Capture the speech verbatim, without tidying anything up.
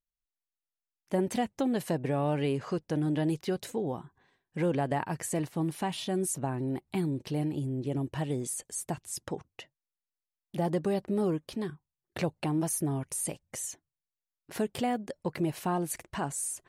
Den trettonde februari sjuttonhundranittiotvå rullade Axel von Fersens vagn äntligen in genom Paris stadsport. Det hade börjat mörkna. Klockan var snart sex. Förklädd och med falskt pass